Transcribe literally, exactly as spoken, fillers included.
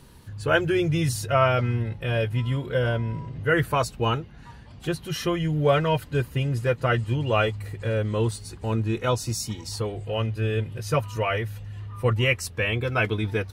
So I'm doing this um, uh, video, um, very fast one, just to show you one of the things that I do like uh, most on the L C C, so on the self-drive for the Xpeng, and I believe that